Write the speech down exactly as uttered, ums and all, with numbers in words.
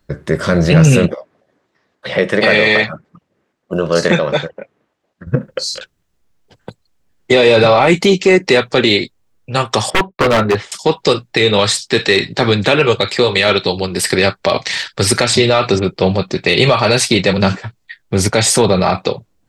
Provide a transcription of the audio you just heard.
って感じがするの。やれてるかどうかな。うぬぼれてるかもしれない。いやいや、だから アイティー 系ってやっぱりなんかホットなんです。ホットっていうのは知ってて、多分誰もが興味あると思うんですけど、やっぱ難しいなとずっと思ってて、今話聞いてもなんか難しそうだなと